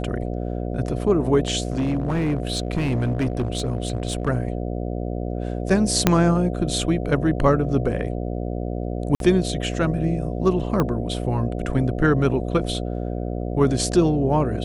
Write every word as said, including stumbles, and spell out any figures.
trajectory, at the foot of which the waves came and beat themselves into spray. Thence my eye could sweep every part of the bay. Within its extremity, a little harbor was formed between the pyramidal cliffs, where the still waters